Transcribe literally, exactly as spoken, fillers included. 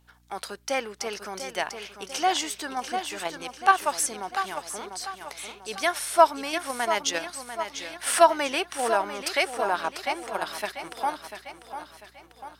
entre tel ou tel candidat et que l'ajustement culturel n'est pas forcément pris en compte, eh bien formez vos managers. Formez-les pour leur montrer, pour leur apprendre, pour leur faire comprendre